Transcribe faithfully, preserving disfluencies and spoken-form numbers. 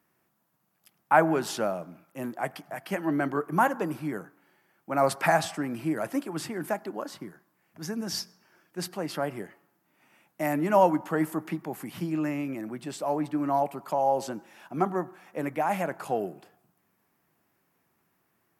I was, um, and I, I can't remember, it might have been here when I was pastoring here. I think it was here. In fact, it was here. It was in this, this place right here. And you know, we pray for people for healing, and we just always doing altar calls. And I remember, and a guy had a cold.